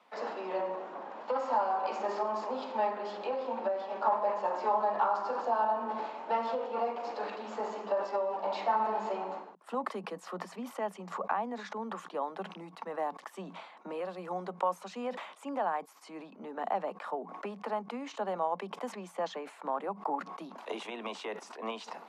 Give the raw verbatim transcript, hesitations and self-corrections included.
zu führen. Deshalb ist es uns nicht möglich, irgendwelche Kompensationen auszuzahlen, welche direkt durch diese Situation entstanden sind. Die Flugtickets von der Swissair sind von einer Stunde auf die andere nichts mehr wert gewesen. Mehrere hundert Passagiere sind allein in Zürich nicht mehr weggekommen. Bitter enttäuscht an dem Abend der Swissair-Chef Mario Curti. Ich will mich jetzt nicht